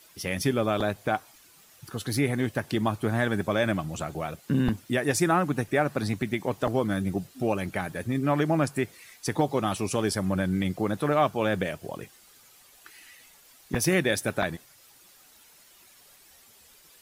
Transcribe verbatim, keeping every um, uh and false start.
sen sillä lailla, että koska siihen yhtäkkiä mahtui ihan helvetin paljon enemmän musaa kuin L P. Mm. Ja, ja siinä aina kun tehtiin L P, niin siinä piti ottaa huomioon niin kuin puolen käänteet. Niin ne oli monesti, se kokonaisuus oli semmoinen, niin kuin, että oli A-puoli ja B-puoli. Ja C D:stä tätä ei